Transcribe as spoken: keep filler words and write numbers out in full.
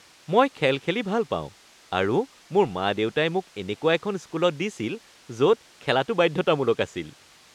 মই খেল খেলি ভাল পাওঁ আৰু মোৰ মা-দেউতাই মোক এনেকুৱা এখন স্কুলত দিছিল য'ত খেলাটো বাধ্যতামূলক আছিল